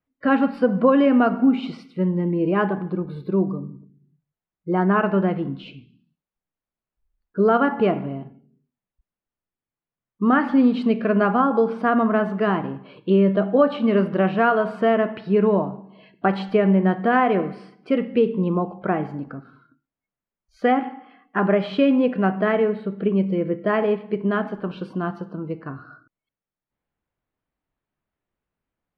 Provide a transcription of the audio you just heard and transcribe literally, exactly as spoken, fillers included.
кажутся более могущественными рядом друг с другом. Леонардо да Винчи. Глава первая. Масленичный карнавал был в самом разгаре, и это очень раздражало сэра Пьеро. Почтенный нотариус терпеть не мог праздников. «Сэр» — обращение к нотариусу, принятое в Италии в пятнадцатом-шестнадцатом веках.